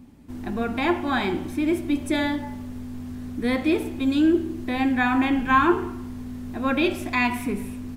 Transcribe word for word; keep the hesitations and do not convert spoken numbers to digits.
about a point. See this picture. The earth is spinning, turned round and round about its axis.